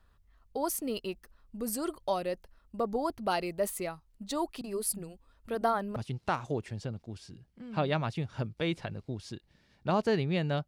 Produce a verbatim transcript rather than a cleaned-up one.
ਉਸ ਨੇ ਇੱਕ ਬਜ਼ੁਰਗ ਔਰਤ ਬਬੌਤ ਬਾਰੇ ਦੱਸਿਆ, ਜੋ ਕਿ ਉਸ ਨੂੰ ਪ੍ਰਧਾਨ ਮੰਤਰੀ